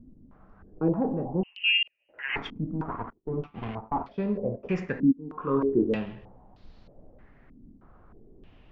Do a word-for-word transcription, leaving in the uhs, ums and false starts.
I hope that this people experience their affection and kiss the people close to them.